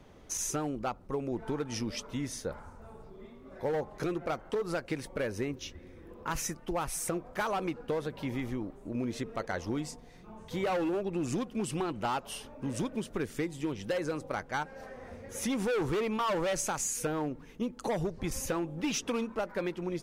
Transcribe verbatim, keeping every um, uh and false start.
ação da promotora de justiça, colocando para todos aqueles presentes a situação calamitosa que vive o, o município de Pacajus, que ao longo dos últimos mandatos, dos últimos prefeitos, de uns dez anos para cá, se envolveram em malversação, em corrupção, destruindo praticamente o município.